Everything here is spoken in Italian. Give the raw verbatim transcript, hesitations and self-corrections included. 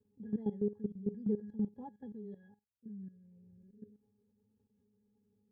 brevi, quindi video che sono apposta per mh,